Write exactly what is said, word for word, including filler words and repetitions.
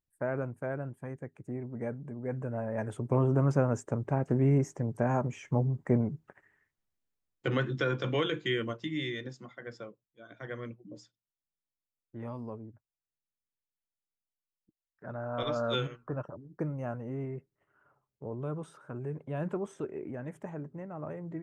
فعلا فعلا فايتك كتير بجد بجد. انا يعني سوبرانوس ده مثلا استمتعت بيه استمتاع مش ممكن. طب ما انت، طب بقول لك ايه، ما تيجي نسمع حاجه سوا، يعني حاجه منهم مثلا. يلا بينا. خلاص انا آه، ممكن أخ... ممكن يعني ايه. والله بص خليني يعني انت بص يعني افتح الاتنين على اي ام دي